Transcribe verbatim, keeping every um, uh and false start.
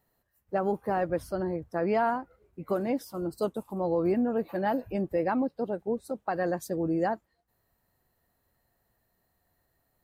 la búsqueda de personas extraviadas, y con eso nosotros como gobierno regional entregamos estos recursos para la seguridad